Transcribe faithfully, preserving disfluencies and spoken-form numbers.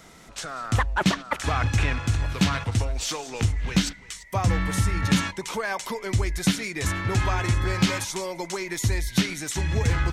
Time. Rockin' the microphone solo with follow procedures. The crowd couldn't wait to see this. Nobody been this long awaited since Jesus. Who wouldn't